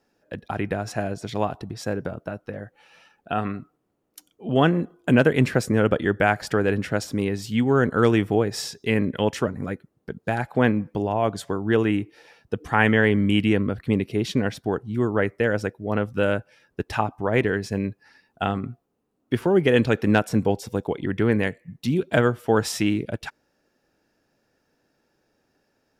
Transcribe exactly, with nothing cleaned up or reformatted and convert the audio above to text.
Adidas has. There's a lot to be said about that there. Um, one another interesting note about your backstory that interests me is you were an early voice in ultra running, like back when blogs were really the primary medium of communication in our sport. You were right there as like one of the the top writers. And um, before we get into like the nuts and bolts of like what you were doing there, do you ever foresee a time